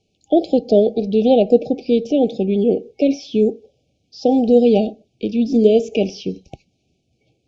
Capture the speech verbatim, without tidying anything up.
Entre-temps, il devient la copropriété entre l'Union Calcio Sampdoria et l'Udinese Calcio.